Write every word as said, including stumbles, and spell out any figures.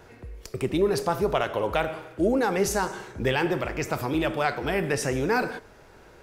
que tiene un espacio para colocar una mesa delante para que esta familia pueda comer, desayunar.